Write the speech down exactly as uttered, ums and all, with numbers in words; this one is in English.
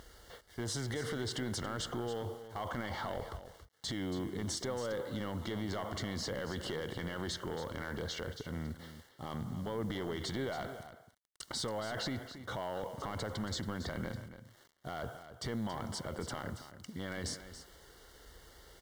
this is good for the students in our school. How can I help to instill it, you know, give these opportunities to every kid in every school in our district? And um, what would be a way to do that? So I actually call, contacted my superintendent, uh, Tim Mons at the time, and I